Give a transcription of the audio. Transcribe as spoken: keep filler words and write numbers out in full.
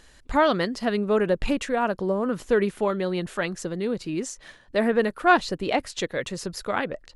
Parliament having voted a patriotic loan of thirty-four million francs of annuities, there had been a crush at the Exchequer to subscribe it.